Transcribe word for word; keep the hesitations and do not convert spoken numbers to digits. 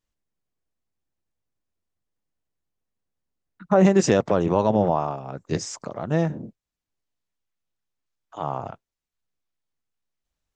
大変ですよ。やっぱりわがままですからね。はい。